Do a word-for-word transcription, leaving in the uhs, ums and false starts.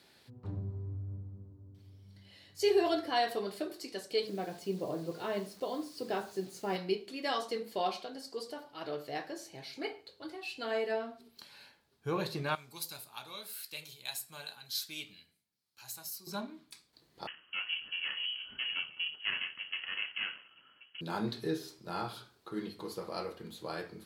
Sie hören K R fünfundfünfzig, das Kirchenmagazin bei Oldenburg eins. Bei uns zu Gast sind zwei Mitglieder aus dem Vorstand des Gustav-Adolf-Werkes, Herr Schmidt und Herr Schneider. Höre ich den Namen Gustav Adolf, denke ich erstmal an Schweden. Passt das zusammen? Benannt ist nach König Gustav Adolf der Zweite.